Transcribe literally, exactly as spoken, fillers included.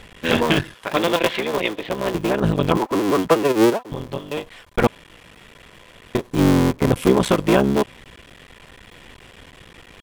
Cuando nos recibimos y empezamos a liquidar, nos encontramos con un montón de dudas, un montón de... Pero, y que nos fuimos sorteando